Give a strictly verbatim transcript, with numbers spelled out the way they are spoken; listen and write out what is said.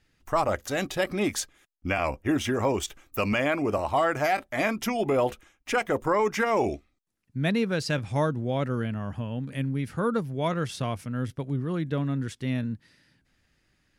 products, and techniques. Now, here's your host, the man with a hard hat and tool belt, Check-A-Pro Joe. Many of us have hard water in our home, and we've heard of water softeners, but we really don't understand